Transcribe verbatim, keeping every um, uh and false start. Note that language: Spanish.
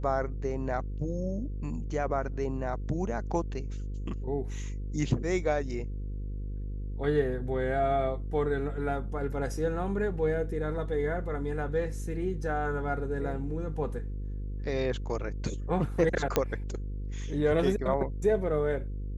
Yabardenapu, Yabardenapura Cote Uf. y C. Galle. Oye, voy a, por el, la, el parecido del nombre, voy a tirarla a pegar. Para mí es la B. Sri Yabardenapuda Pote. Es correcto. Oh, es correcto. Yo no sé si lo decía, pero a ver.